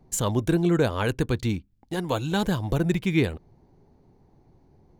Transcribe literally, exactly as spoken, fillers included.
സമുദ്രങ്ങളുടെ ആഴത്തെപ്പറ്റി ഞാൻ വല്ലാതെ അമ്പരന്നിരിക്കുകയാണ്!